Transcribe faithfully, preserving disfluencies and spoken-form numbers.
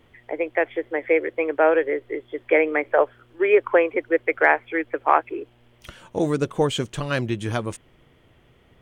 I think that's just my favorite thing about it is, is just getting myself reacquainted with the grassroots of hockey. Over the course of time, did you have a